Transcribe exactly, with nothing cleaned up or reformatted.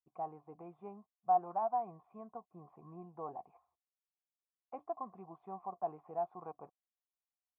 musicales de Beijing, valorada en ciento quince mil dólares. Esta contribución fortalecerá su repertorio